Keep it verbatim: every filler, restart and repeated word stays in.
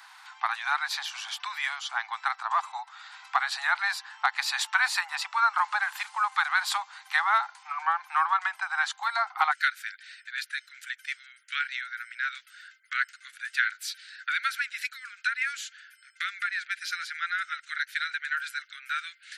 para ayudarles en sus estudios, a encontrar trabajo, para enseñarles a que se expresen y así puedan romper el círculo perverso que va normal, normalmente de la escuela a la cárcel, en este conflictivo barrio denominado Back of the Yards. Además, veinticinco voluntarios van varias veces a la semana al correccional de menores del condado